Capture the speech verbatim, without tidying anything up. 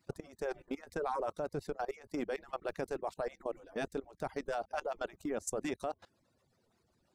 تنمية العلاقات الثنائية بين مملكة البحرين والولايات المتحدة الأمريكية الصديقة